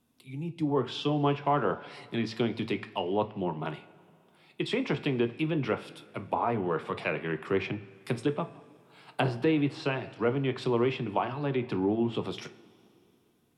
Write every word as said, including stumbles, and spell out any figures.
You need to work so much harder, and it's going to take a lot more money. It's interesting that even Drift, a byword for category creation, can slip up. As David said, revenue acceleration violated the rules of a